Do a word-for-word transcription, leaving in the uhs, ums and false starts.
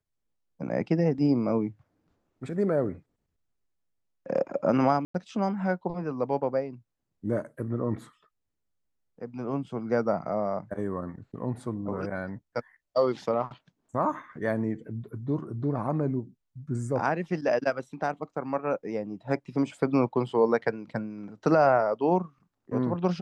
يعني اكيد قديم قوي. مش قديم قوي. انا ما عملتش ان هو عمل حاجه كوميدي الا بابا باين. لا، ابن القنصل. ابن القنصل جدع اه. ايوه ابن القنصل أقول يعني. قوي بصراحه. صح، يعني الدور الدور عمله بالظبط. عارف اللي لا، بس انت عارف اكتر مره يعني ضحكت فيه مش في ابن القنصل والله، كان كان طلع دور يعتبر امم. دور